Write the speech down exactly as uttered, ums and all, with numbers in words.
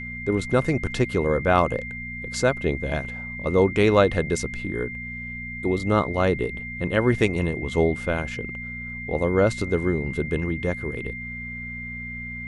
There was nothing particular about it, excepting that, although daylight had disappeared, it was not lighted, and everything in it was old-fashioned, while the rest of the rooms had been redecorated.